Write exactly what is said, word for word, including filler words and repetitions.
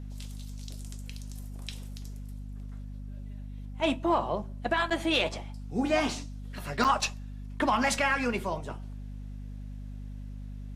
Hey, Paul, about the theatre. Oh, yes. I forgot. Come on, let's get our uniforms on.